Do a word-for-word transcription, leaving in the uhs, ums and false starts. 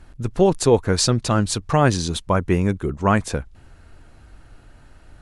The poor talker sometimes surprises us by being a good writer.